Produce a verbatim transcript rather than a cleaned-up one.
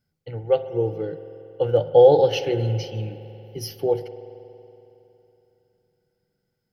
and ruck rover of the All-Australian team, his fourth